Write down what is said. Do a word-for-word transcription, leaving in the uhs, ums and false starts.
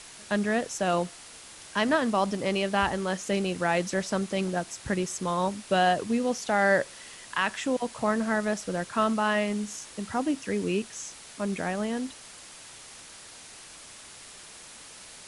under it. So I'm not involved in any of that unless they need rides or something that's pretty small. But we will start actual corn harvest with our combines in probably three weeks on dry land.